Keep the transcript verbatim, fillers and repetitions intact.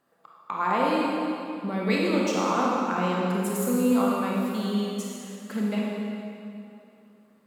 I my regular job, I am consistently on my feet, connect